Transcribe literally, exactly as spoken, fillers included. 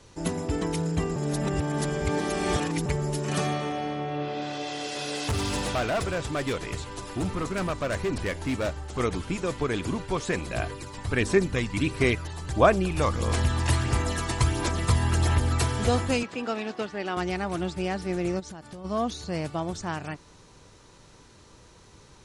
Palabras Mayores, un programa para gente activa producido por el Grupo Senda. Presenta y dirige Juani Loro. doce y cinco minutos de la mañana, buenos días, bienvenidos a todos. Eh, vamos a arrancar.